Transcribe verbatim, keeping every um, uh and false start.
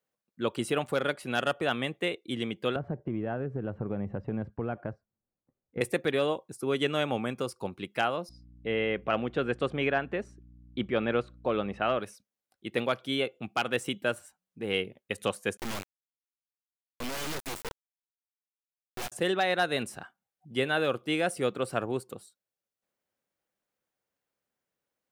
lo que hicieron fue reaccionar rápidamente y limitó las actividades de las organizaciones polacas. Este periodo estuvo lleno de momentos complicados eh, para muchos de estos migrantes y pioneros colonizadores. Y tengo aquí un par de citas de estos testimonios. La selva era densa, llena de ortigas y otros arbustos.